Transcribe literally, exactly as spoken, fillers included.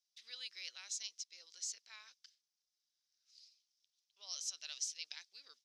really great last night to be able to sit back. Well, it's not that I was sitting back. We were